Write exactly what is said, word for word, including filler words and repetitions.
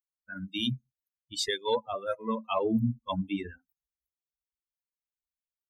Dandí y llegó a verlo aún con vida.